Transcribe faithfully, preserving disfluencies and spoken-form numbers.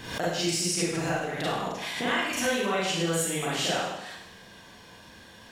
a Juicy Scoop with Heather McDonald. Now I can tell you why you should be listening to my show.